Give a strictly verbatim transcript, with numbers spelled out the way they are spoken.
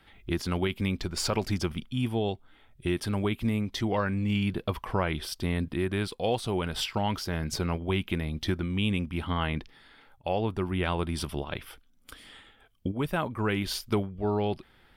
It's an awakening to the subtleties of evil. It's an awakening to our need of Christ. And it is also, in a strong sense, an awakening to the meaning behind all of the realities of life. Without grace, the world